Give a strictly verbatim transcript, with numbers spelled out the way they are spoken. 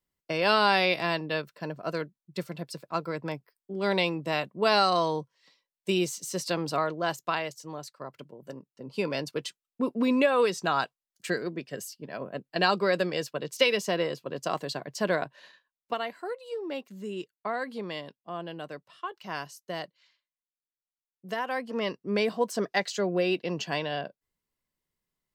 A I and of kind of other different types of algorithmic learning that, well, these systems are less biased and less corruptible than than humans, which w- we know is not true because, you know, an, an algorithm is what its data set is, what its authors are, et cetera. But I heard you make the argument on another podcast that that argument may hold some extra weight in China